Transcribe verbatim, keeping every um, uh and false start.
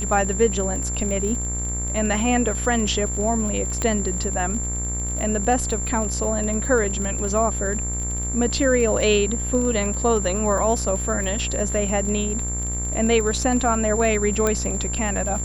by the Vigilance Committee, and the hand of friendship warmly extended to them, and the best of counsel and encouragement was offered. Material aid, food and clothing were also furnished as they had need, and they were sent on their way rejoicing to Canada.